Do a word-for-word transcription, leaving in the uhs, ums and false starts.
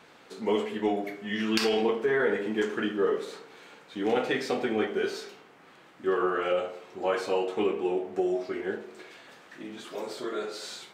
Most people usually won't look there and it can get pretty gross. So you want to take something like this, your uh, Lysol toilet bowl cleaner. You just want to sort of